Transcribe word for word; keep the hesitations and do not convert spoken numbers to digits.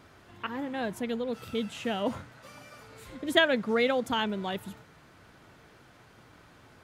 I don't know, it's like a little kid show. They're just having a great old time in life.